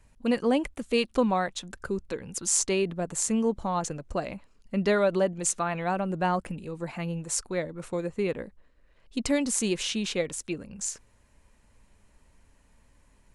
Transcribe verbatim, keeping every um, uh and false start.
When at length the fateful march of the Cothurns was stayed by the single pause in the play, and Derod led Miss Viner out on the balcony overhanging the square before the theatre, he turned to see if she shared his feelings.